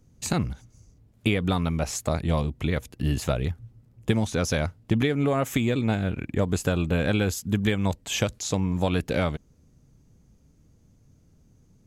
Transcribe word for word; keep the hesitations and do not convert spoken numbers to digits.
Sen är bland den bästa jag upplevt i Sverige. Det måste jag säga. Det blev några fel när jag beställde, eller det blev något kött som var lite över.